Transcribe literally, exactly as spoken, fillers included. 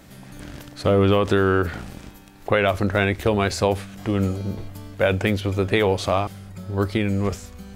So I was out there quite often trying to kill myself doing bad things with the table saw, working with